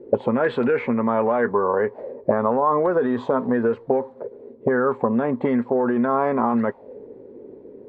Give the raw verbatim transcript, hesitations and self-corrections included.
It's a nice addition to my library, and along with it he sent me this book here from nineteen forty-nine on Mc